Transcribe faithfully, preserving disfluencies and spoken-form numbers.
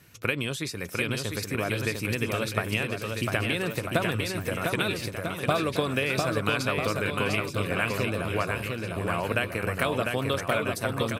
Premios y selecciones en festivales de cine de toda España y también en certámenes internacionales. Pablo Conde es además autor del cómic Miguel Ángel de la Guarda, una obra que recauda fondos para luchar contra